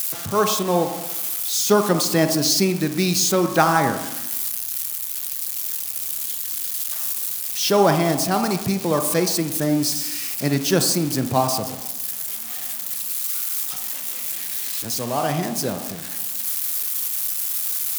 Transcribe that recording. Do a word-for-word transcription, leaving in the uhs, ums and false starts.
personal circumstances seem to be so dire. Show of hands, how many people are facing things and it just seems impossible? There's a lot of hands out there.